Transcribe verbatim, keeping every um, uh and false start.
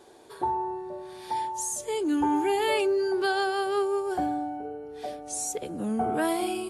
Sing a rainbow, sing a rain.